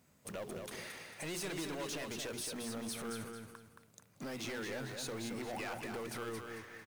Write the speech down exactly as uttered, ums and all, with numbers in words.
And he's going to be at the World Championships. I mean, he runs for Nigeria, so he, he won't yeah, have to yeah. go through